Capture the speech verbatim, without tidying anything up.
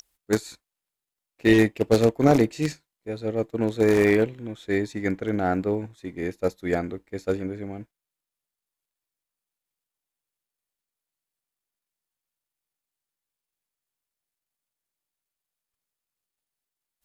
Pues, ¿qué, qué ha pasado con Alexis? Que hace rato no sé de él, no sé, sigue entrenando, sigue, está estudiando, ¿qué está haciendo ese man?